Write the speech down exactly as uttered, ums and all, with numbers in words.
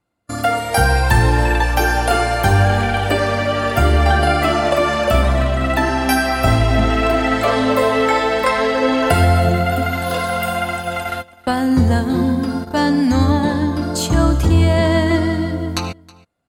半冷半暖秋天，